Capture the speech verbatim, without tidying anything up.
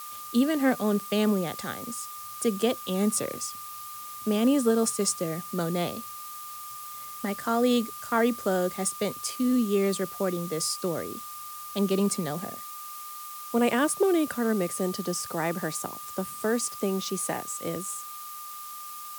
even her own family at times, to get answers. Manny's little sister, Monet. My colleague, Kari Plug, has spent two years reporting this story and getting to know her. When I asked Monet Carter Mixon to describe herself, the first thing she says is,